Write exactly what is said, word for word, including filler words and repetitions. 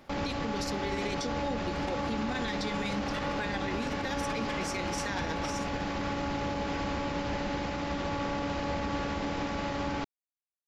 Artículos sobre derecho público y management para revistas especializadas.